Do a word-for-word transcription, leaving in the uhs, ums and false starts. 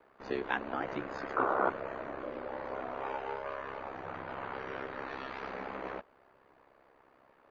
two and nineteen sixty-three.